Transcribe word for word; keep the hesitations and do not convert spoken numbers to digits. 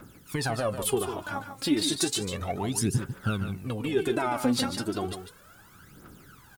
非常非常不错的好看，这也是这几年我一直很努力的跟大家分享这个东西。